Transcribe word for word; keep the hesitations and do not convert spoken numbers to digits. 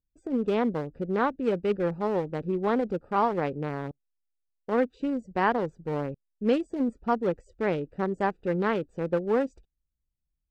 Vincent Gamble could not be a bigger hole that he wanted to crawl right now. Or choose battles, boy. Mason's public spray comes after nights are the worst.